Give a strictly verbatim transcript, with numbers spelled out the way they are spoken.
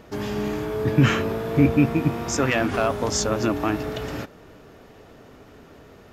Still getting purple, so there's no point.